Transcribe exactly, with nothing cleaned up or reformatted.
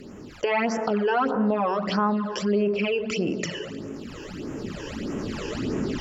There's a lot more complicated.